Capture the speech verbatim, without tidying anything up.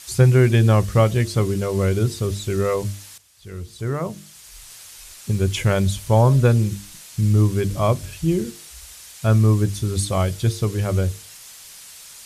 center it in our project so we know where it is. So zero, zero, zero. In the transform, then move it up here and move it to the side, just so we have a